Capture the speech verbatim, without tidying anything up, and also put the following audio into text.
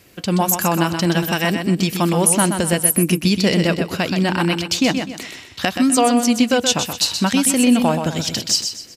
wollte Moskau nach den Referenden die von Russland besetzten Gebiete in der Ukraine annektieren. Treffen sollen sie die Wirtschaft. Marie-Céline Roy berichtet.